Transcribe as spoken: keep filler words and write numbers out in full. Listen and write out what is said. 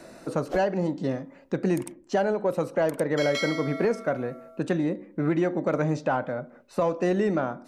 Subscribe नहीं किए हैं तो प्लीज़ चैनल को सब्सक्राइब करके बेल आइकन को भी प्रेस कर ले। तो चलिए वीडियो को करते हैं स्टार्ट। सौतेली माँ